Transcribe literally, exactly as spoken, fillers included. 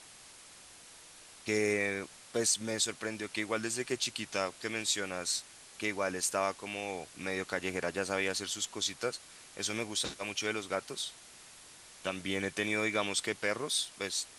que pues me sorprendió que igual desde que chiquita que mencionas que igual estaba como medio callejera, ya sabía hacer sus cositas. Eso me gusta mucho de los gatos. También he tenido, digamos que perros, pues